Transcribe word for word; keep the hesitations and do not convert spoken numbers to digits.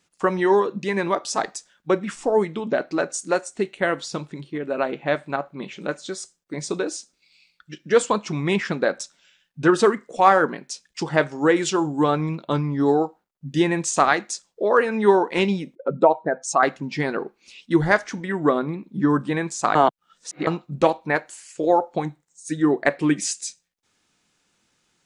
from your D N N website. But before we do that, let's let's take care of something here that I have not mentioned. Let's just cancel this. Just want to mention that there's a requirement to have Razor running on your D N N site or in your any .NET site in general. You have to be running your D N N site uh, on .NET four point oh at least.